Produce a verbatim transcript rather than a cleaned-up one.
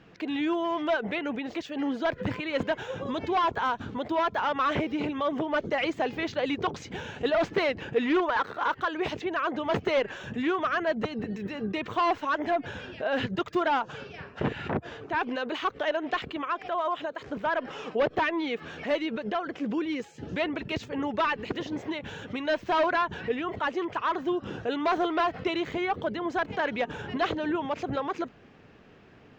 لكن اليوم بينه وبين الكشف انه وزاره الداخليه اذا متواطئه متواطئه مع هذه المنظومه التعيسه الفاشله اللي تقصي الاستاذ. اليوم اقل واحد فينا عنده ماستر، اليوم عندنا دي, دي, دي بخوف عندهم دكتوراه. تعبنا بالحق. انا نحكي معاك توا واحنا تحت الضرب والتعنيف. هذه دوله البوليس بين بالكشف انه بعد إحدى عشر سنه من الثوره اليوم قاعدين نتعرضوا المظلمه التاريخيه قدام وزاره التربيه. نحن اليوم مطلبنا مطلب